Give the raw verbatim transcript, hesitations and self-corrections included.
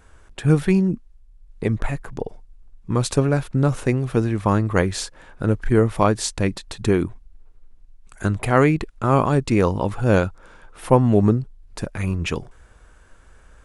To have been impeccable must have left nothing for the divine grace and a purified state to do, and carried our ideal of her from woman to angel.